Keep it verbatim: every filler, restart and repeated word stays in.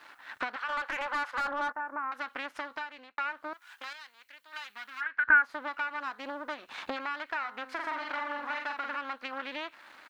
प्रधानमन्त्रीले वासवान वातावरणमा अझ प्रेस चौतारी नेपालको नयाँ नेतृत्वलाई बधाई तथा शुभकामना दिनुहुँदै एमालेका अध्यक्ष समेत रहनुभएका प्रधानमन्त्री ओलीले